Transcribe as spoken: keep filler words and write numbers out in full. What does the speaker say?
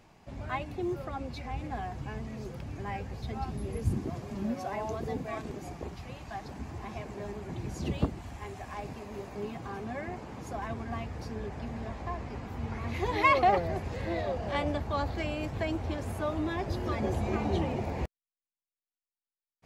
I came from China um, like twenty years ago, mm-hmm. so I wasn't born in this country, but I have learned the history, and I give you a great honor. So I would like to give you a hug if you like. And for say thank you so much for this country.